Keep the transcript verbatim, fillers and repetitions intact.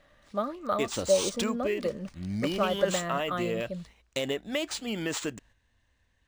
My master is in London, replied the man, eyeing him. And it makes me miss the